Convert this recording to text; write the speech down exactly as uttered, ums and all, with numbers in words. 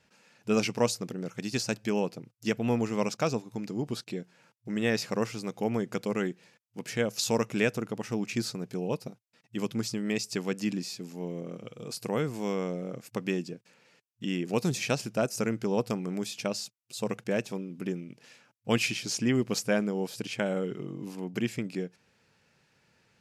Да даже просто, например, хотите стать пилотом. Я, по-моему, уже рассказывал в каком-то выпуске, у меня есть хороший знакомый, который вообще в сорок лет только пошел учиться на пилота, и вот мы с ним вместе водились в строй в, в Победе, и вот он сейчас летает вторым пилотом, ему сейчас сорок пять, он, блин, очень счастливый, постоянно его встречаю в брифинге.